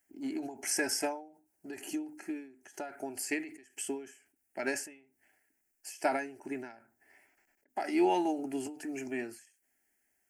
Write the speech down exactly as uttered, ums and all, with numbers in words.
e uma percepção daquilo que, que está a acontecer e que as pessoas parecem se estar a inclinar. Epá, eu, ao longo dos últimos meses,